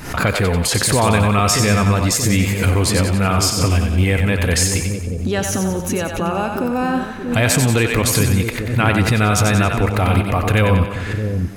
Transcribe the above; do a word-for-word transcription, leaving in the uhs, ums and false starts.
Páchateľom sexuálneho násilia na mladistvých hrozia u nás len mierne tresty. Ja som Lucia Plaváková. A ja som Ondrej Prostredník. Nájdete nás aj na portáli Patreon.